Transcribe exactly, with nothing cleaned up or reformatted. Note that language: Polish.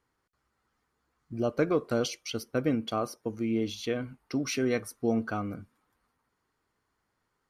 "Dlatego też przez pewien czas po wyjeździe czuł się jak zbłąkany."